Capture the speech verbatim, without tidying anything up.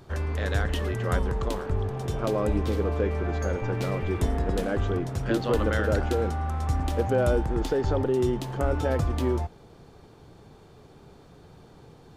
and actually drive their car. How long do you think it'll take for this kind of technology to, I mean, actually depends on America. Production? If, uh, say somebody contacted you